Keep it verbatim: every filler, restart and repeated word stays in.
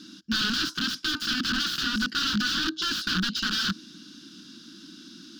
Nella nostra spazio interesse musicale di oggi si avvicina